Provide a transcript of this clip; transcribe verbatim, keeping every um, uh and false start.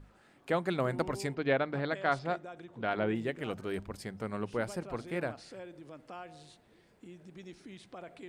Que aunque el noventa por ciento ya eran desde la casa, da ladilla que el otro diez por ciento no lo puede hacer, porque era